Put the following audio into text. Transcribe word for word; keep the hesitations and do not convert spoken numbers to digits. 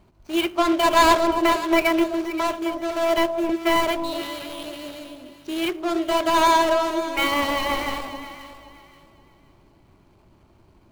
circondavavano mega entusiasmati e dolore sincerni, circondavano me.